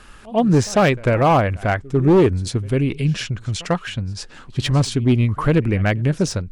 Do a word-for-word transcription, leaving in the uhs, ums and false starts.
On this site there are, in fact, the ruins of very ancient constructions, which must have been incredibly magnificent.